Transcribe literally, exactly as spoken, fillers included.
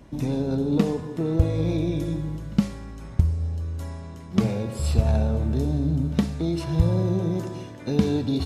Hello plane, red sounding is heard a